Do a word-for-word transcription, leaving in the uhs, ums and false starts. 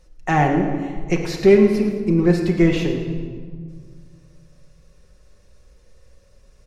and extensive investigation.